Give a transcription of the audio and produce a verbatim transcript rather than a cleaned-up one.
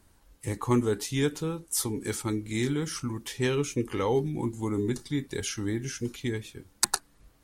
Er konvertierte zum evangelisch-lutherischen Glauben und wurde Mitglied der Schwedischen Kirche.